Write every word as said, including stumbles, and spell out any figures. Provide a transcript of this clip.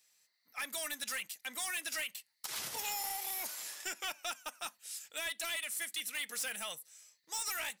I'm going in the drink! I'm going in the drink! Oh! I died at fifty-three percent health! Mother